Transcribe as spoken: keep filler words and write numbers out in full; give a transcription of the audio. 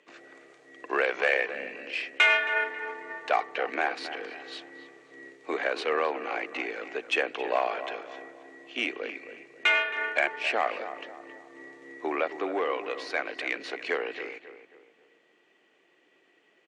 Revenge. Doctor Masters, who has her own idea of the gentle art of healing. And Charlotte, who left the world of sanity and security.